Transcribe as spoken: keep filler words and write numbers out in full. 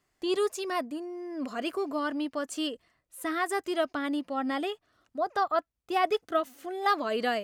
तिरुचीमा दिनभरिको गर्मीपछि साँझतिर पानी पर्नाले म त अत्याधिक प्रफुल्ल भइरहेँ।